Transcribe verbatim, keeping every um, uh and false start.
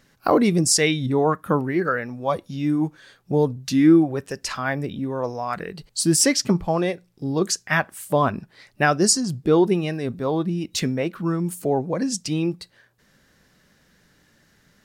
I would even say your career and what you will do with the time that you are allotted. So the sixth component looks at fun. Now, this is building in the ability to make room for what is deemed